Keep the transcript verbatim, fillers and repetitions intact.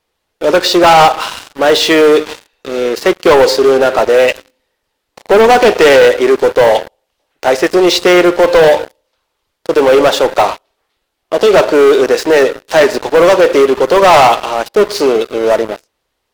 私が毎週説教をする中で心がけていること、大切にしていることとでも言いましょうか。まあ、とにかくですね、絶えず心がけていることが一つあります。